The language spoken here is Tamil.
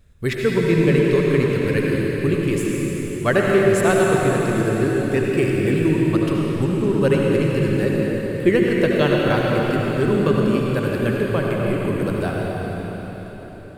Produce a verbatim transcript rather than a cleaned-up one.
விஷ்ணுகுண்டின்களை தோற்கடித்த பிறகு புலிகேசி வடக்கே விசாகப்பட்டினத்திலிருந்து தெற்கே நெல்லூர் மற்றும் குண்டூர் வரை விரித்திருந்த கிழக்கு தக்கான பிராந்தியத்தின் பெரும் பகுதியை தனது கட்டுப்பாட்டின் கீழ் கொண்டு வந்தார்.